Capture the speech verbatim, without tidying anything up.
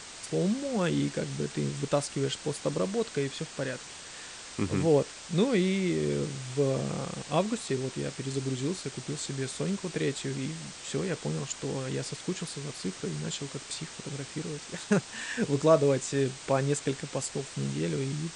фомо, и как бы ты вытаскиваешь постобработка, и все в порядке. Uh-huh. Вот. Ну и в августе вот я перезагрузился, купил себе Соньку третью, и все, я понял, что я соскучился за цифрой и начал как псих фотографировать, выкладывать по несколько постов в неделю, и